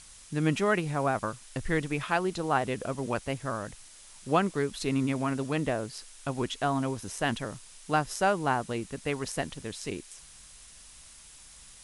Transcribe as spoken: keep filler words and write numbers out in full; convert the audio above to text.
The majority, however, appeared to be highly delighted over what they heard. One group, standing near one of the windows, of which Eleanor was the center, laughed so loudly that they were sent to their seats.